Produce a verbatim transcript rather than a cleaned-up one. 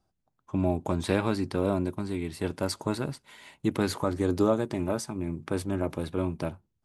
como consejos y todo de dónde conseguir ciertas cosas. Y pues cualquier duda que tengas también pues me la puedes preguntar.